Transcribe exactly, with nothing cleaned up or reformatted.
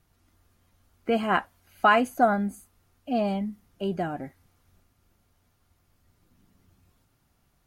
They had five sons and a daughter.